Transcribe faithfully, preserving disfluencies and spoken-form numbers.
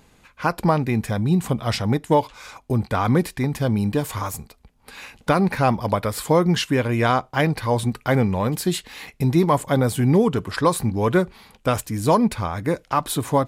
hat man den Termin von Aschermittwoch und damit den Termin der Phasend. Dann kam aber das folgenschwere Jahr tausendeinundneunzig, in dem auf einer Synode beschlossen wurde, dass die Sonntage ab sofort